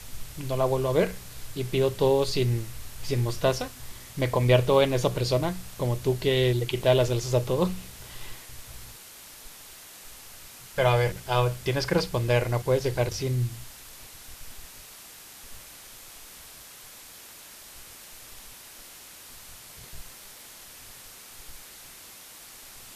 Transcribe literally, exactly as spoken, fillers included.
no la vuelvo a ver y pido todo sin, sin mostaza. Me convierto en esa persona, como tú que le quita las salsas a todo. Pero a ver, a- tienes que responder, no puedes dejar sin...